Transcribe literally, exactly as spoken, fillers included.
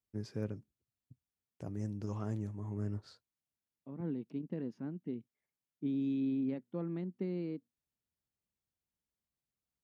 Debe ser también dos años más o menos. Órale, qué interesante. Y actualmente